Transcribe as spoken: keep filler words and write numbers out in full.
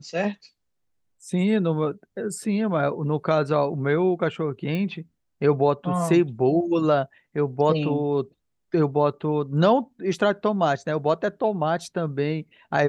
certo? Sim, no, sim, mas no caso, ó, o meu cachorro quente, eu boto Ah, cebola, eu sim. boto, eu boto, não extrato de tomate, né? Eu boto é tomate também. Aí